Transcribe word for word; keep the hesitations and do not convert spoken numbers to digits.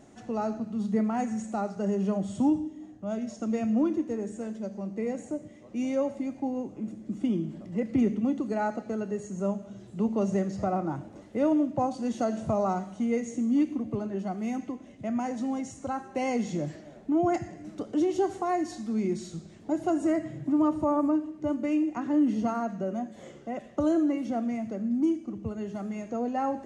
articulado com os demais estados da região sul. Não é? Isso também é muito interessante que aconteça e eu fico, enfim, repito, muito grata pela decisão do COSEMES Paraná. Eu não posso deixar de falar que esse microplanejamento é mais uma estratégia. Não é, a gente já faz tudo isso, vai fazer de uma forma também arranjada, né? É planejamento, é microplanejamento, é olhar